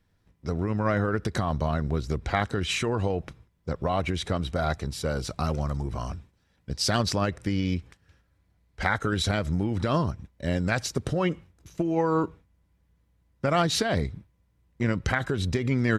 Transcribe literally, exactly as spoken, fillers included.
The rumor I heard at the Combine was the Packers sure hope that Rodgers comes back and says, I want to move on. It sounds like the Packers have moved on. And that's the point for that I say. You know, Packers digging their